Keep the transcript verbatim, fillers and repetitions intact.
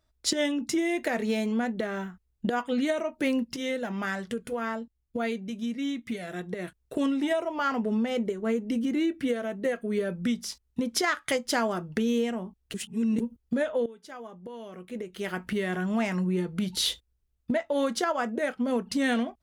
Ceng tye ka ryeny mada dok lyeto piny tye lamal tutwal wa i digiri pyeradek kun lyeto man obimede wa i digiri pyeradek wiye abic nicake cawa abiro me o cawa aboro ki dakika pyerangwen wiye abic me o cawa adek me otyeno